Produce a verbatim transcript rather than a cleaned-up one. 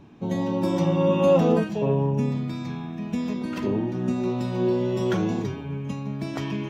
Oh, oh, oh.